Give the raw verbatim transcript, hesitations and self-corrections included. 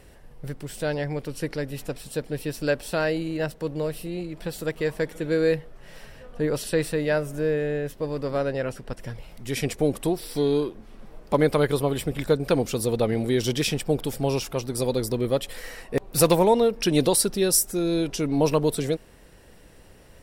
wypuszczaniach motocykla gdzieś ta przyczepność jest lepsza i nas podnosi i przez to takie efekty były tej ostrzejszej jazdy spowodowane nieraz upadkami. dziesięć punktów. Pamiętam, jak rozmawialiśmy kilka dni temu przed zawodami. Mówiłeś, że dziesięć punktów możesz w każdych zawodach zdobywać. Zadowolony? Czy niedosyt jest? Czy można było coś więcej?